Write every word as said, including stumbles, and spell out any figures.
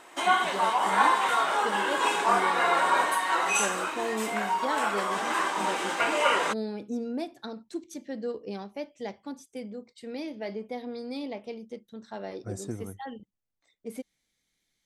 Heu, quand on on regarde, les gens qui font de la piscine, on ils mettent un tout petit peu d'eau et en fait, la quantité d'eau que tu mets va déterminer la qualité de ton travail et Ouais, donc c'est c'est vrai. ça le et c'est